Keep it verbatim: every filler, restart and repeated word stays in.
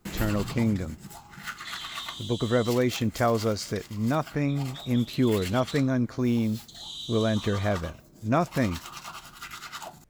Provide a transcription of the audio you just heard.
eternal kingdom. The book of Revelation tells us that nothing impure, nothing unclean will enter heaven. Nothing.